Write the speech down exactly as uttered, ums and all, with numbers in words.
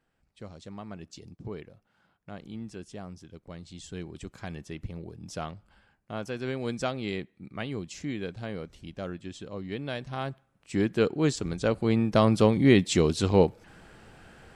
就好像慢慢的减退了。那因着这样子的关系，所以我就看了这篇文章。那在这篇文章也蛮有趣的，他有提到的就是哦，原来他觉得为什么在婚姻当中越久之后，